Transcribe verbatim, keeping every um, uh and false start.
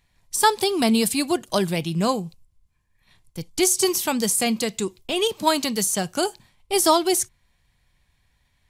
something many of you would already know. The distance from the center to any point in the circle is always